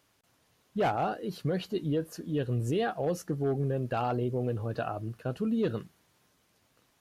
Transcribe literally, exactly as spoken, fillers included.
Ja, ich möchte ihr zu ihren sehr ausgewogenen Darlegungen heute Abend gratulieren.